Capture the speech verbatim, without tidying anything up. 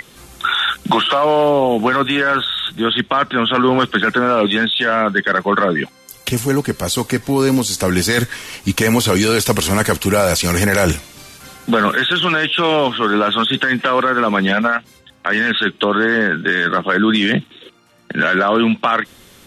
Gustavo, buenos días, Dios y patria, un saludo muy especial también a la audiencia de Caracol Radio. ¿Qué fue lo que pasó? ¿Qué podemos establecer y qué hemos sabido de esta persona capturada, señor general? Bueno, ese es un hecho sobre las once y treinta horas de la mañana, ahí en el sector de, de Rafael Uribe, al lado de un parque